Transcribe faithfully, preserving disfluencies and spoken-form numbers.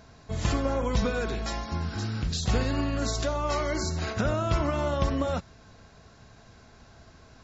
Flower bed, spin the stars around my